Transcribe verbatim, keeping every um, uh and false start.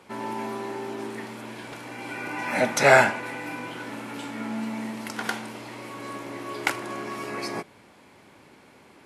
But, uh,